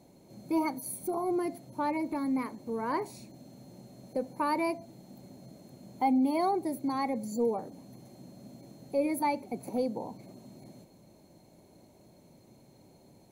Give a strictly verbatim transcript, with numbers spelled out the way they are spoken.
They have so much product on that brush. The product, a nail does not absorb. It is like a table.